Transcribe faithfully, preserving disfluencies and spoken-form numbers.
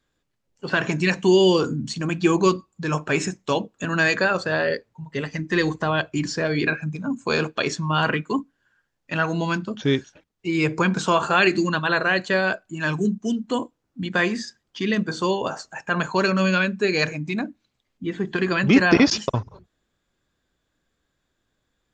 O sea, Argentina estuvo, si no me equivoco, de los países top en una década. O sea, como que a la gente le gustaba irse a vivir a Argentina. Fue de los países más ricos en algún momento. Sí, Y después empezó a bajar y tuvo una mala racha. Y en algún punto, mi país, Chile, empezó a, a estar mejor económicamente que Argentina. Y eso históricamente era ¿viste eso? malísimo.